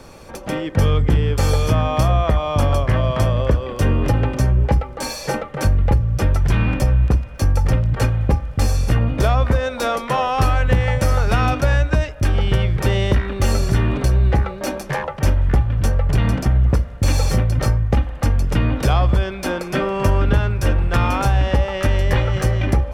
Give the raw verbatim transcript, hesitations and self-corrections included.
People give love. Love in the morning, love in the evening. Love in the noon and the night.